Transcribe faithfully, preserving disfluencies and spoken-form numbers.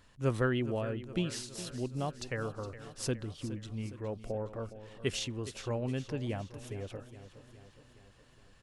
The very wild beasts would not tear her, said the huge Negro porter, if she was thrown into the amphitheatre.